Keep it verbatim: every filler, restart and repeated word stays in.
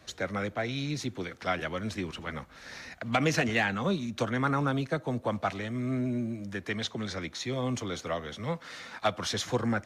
externa de país i poder... Clar, llavors dius, bueno, va més enllà, no? I tornem a anar una mica com quan parlem de temes com les addiccions o les drogues, no? El procés formatiu